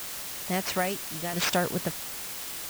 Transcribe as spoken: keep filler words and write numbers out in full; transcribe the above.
That's right, you got to start with the